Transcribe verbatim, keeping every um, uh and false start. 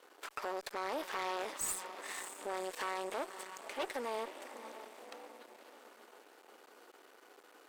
called MyFiles. When you find it, click on it.